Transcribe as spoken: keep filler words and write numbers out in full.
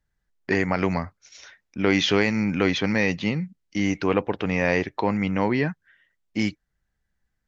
eh, Maluma. Lo hizo en, lo hizo en Medellín y tuve la oportunidad de ir con mi novia y